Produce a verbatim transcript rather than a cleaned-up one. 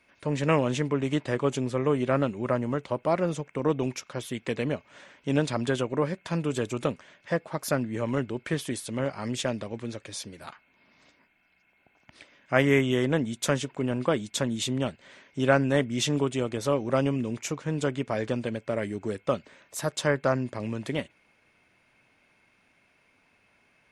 통신은 원심 분리기 대거 증설로 일하는 우라늄을 더 빠른 속도로 농축할 수 있게 되며 이는 잠재적으로 핵탄두 제조 등 핵 확산 위험을 높일 수 있음을 암시한다고 분석했습니다. 아이에이이에이는 이천십구 년과 이천이십 년 이란 내 미신고 지역에서 우라늄 농축 흔적이 발견됨에 따라 요구했던 사찰단 방문 등의